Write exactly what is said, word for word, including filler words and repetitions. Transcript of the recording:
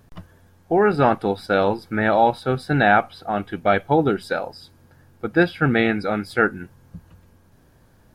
Horizontal cells may also synapse onto bipolar cells, but this remains uncertain.